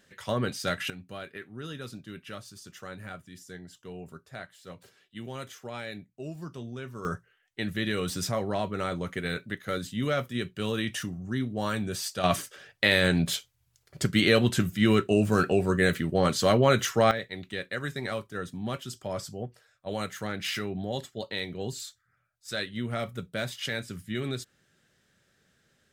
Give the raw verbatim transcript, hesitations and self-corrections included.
comment section, but it really doesn't do it justice to try and have these things go over text. So you want to try and over deliver in videos is how Rob and I look at it, because you have the ability to rewind this stuff and to be able to view it over and over again if you want. So I want to try and get everything out there as much as possible. I want to try and show multiple angles so that you have the best chance of viewing this